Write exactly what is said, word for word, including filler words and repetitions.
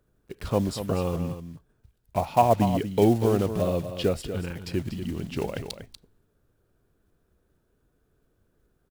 It comes from a hobby over and above just an activity you enjoy.